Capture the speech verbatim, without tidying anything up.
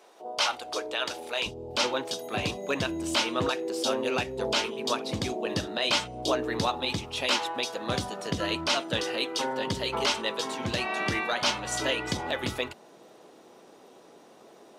Time to put down a flame, no one to blame. We're not the same, I'm like the sun, you're like the rain. Be watching you in a maze, wondering what made you change. Make the most of today, love don't hate, give don't take. It's never too late to rewrite your mistakes. Everything